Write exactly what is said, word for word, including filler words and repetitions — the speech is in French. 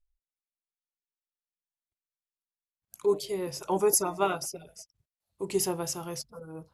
Ok, ça- en fait ça va, ça, ok ça va, ça reste. euh,